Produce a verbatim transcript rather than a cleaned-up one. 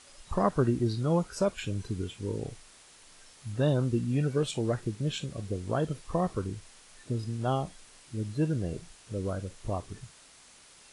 Property is no exception to this rule. Then the universal recognition of the right of property does not legitimate the right of property.